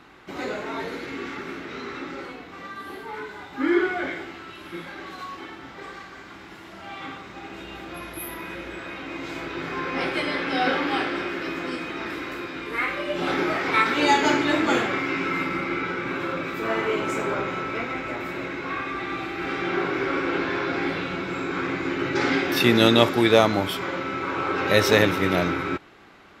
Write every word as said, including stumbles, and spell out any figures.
Si no nos cuidamos, ese es el final.